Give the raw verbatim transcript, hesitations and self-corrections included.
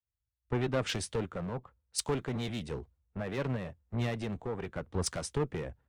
Повидавший столько ног, сколько не видел, наверное, ни один коврик от плоскостопия